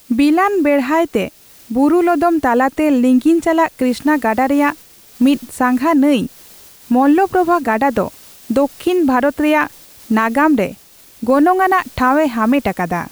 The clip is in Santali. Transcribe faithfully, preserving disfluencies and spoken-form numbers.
ᱵᱤᱞᱟᱱ ᱵᱮᱲᱦᱟᱭ ᱛᱮ ᱵᱩᱨᱩ ᱞᱚᱫᱚᱢ ᱛᱟᱞᱟᱛᱮ ᱞᱤᱸᱜᱤᱱ ᱪᱟᱞᱟᱜ ᱠᱨᱤᱥᱱᱟ ᱜᱟᱰᱟ ᱨᱮᱭᱟᱜ ᱢᱤᱫ ᱥᱟᱸᱜᱷᱟ ᱱᱟᱹᱭ, ᱢᱚᱞᱞᱚᱯᱨᱚᱵᱷᱟ ᱜᱟᱰᱟ ᱫᱚ ᱫᱚᱠᱠᱷᱤᱱ ᱵᱷᱟᱨᱚᱛ ᱨᱮᱭᱟᱜ ᱱᱟᱜᱟᱢ ᱨᱮ ᱜᱚᱱᱚᱝ ᱟᱱᱟᱜ ᱴᱷᱟᱣ ᱮ ᱦᱟᱢᱮᱴ ᱟᱠᱟᱫᱟ ᱾